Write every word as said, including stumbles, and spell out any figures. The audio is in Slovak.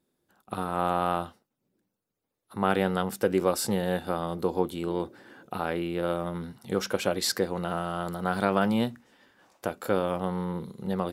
A Marian nám vtedy vlastne dohodil aj Jožka Šarišského na, na nahrávanie, tak um, nemali